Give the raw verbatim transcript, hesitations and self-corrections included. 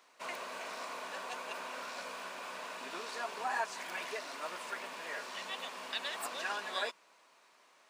You lose them glasses, you ain't getting another friggin' pair. I'm, not, I'm, not I'm telling you right